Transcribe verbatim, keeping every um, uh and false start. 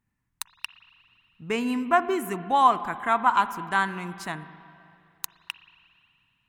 Benyimba bi dze ball kakraba ato dan no nkyɛn.